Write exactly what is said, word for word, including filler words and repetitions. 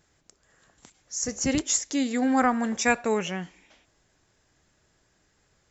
сатирический юмор о уничтоже